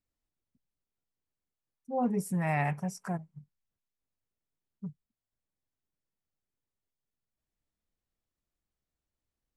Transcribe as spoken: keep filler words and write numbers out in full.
そうですね。確かに。